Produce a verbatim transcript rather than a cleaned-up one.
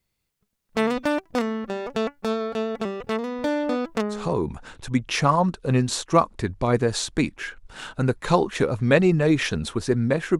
Home to be charmed and instructed by their speech, and the culture of many nations was immeasurably